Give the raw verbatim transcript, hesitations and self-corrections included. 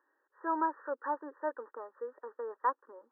So much for present circumstances as they affect me.